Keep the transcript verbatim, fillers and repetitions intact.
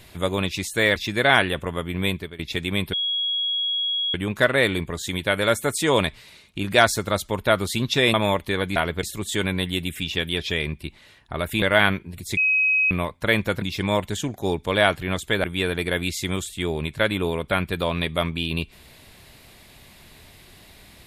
Il vagone Cister Cideraglia, probabilmente per il cedimento di un carrello in prossimità della stazione. Il gas trasportato si incendia, la morte della disale per istruzione negli edifici adiacenti. Alla fine si hanno trentatré morte sul colpo, le altre in ospedale via delle gravissime ustioni, tra di loro tante donne e bambini.